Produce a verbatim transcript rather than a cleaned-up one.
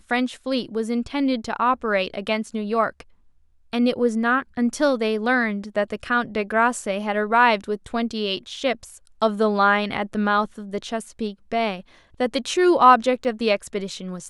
French fleet was intended to operate against New York, and it was not until they learned that the Count de Grasse had arrived with twenty-eight ships of the line at the mouth of the Chesapeake Bay that the true object of the expedition was